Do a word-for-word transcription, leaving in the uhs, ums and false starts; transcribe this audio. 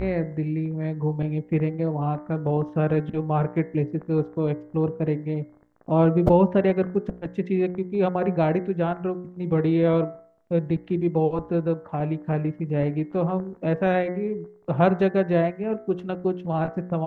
दिल्ली में घूमेंगे फिरेंगे, वहाँ का बहुत सारे जो मार्केट प्लेसेस है उसको एक्सप्लोर करेंगे। और भी बहुत सारी अगर कुछ अच्छी चीज़ें, क्योंकि हमारी गाड़ी तो जान रहे हो कितनी बड़ी है, और डिक्की भी बहुत एकदम खाली खाली सी जाएगी, तो हम ऐसा है कि हर जगह जाएंगे और कुछ ना कुछ वहाँ से सामान